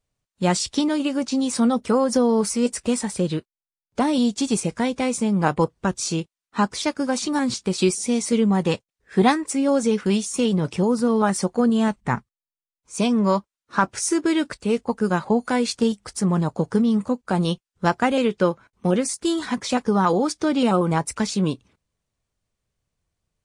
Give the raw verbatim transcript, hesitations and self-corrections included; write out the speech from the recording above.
屋敷の入り口にその胸像を据え付けさせる。第一次世界大戦が勃発し、伯爵が志願して出征するまで、フランツ・ヨーゼフ一世の胸像はそこにあった。戦後、ハプスブルク帝国が崩壊していくつもの国民国家に分かれると、モルスティン伯爵はオーストリアを懐かしみ、